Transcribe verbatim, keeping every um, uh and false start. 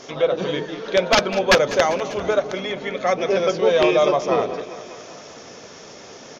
البارح في الليل كان بعد المباراه بساعه ونص، والبارح في الليل فين قعدنا ثلاث سوايع ولا اربع ساعات.